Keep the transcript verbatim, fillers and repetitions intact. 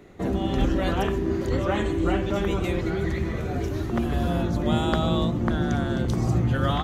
Brent, Brent, Brent, Brent, as well as Gerard.